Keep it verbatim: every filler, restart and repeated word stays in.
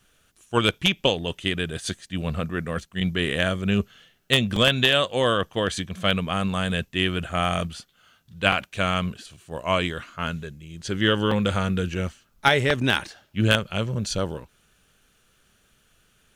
for the people located at sixty-one hundred North Green Bay Avenue in Glendale, or, of course, you can find them online at david hobbs dot com for all your Honda needs. Have you ever owned a Honda, Jeff? I have not. You have? I've owned several.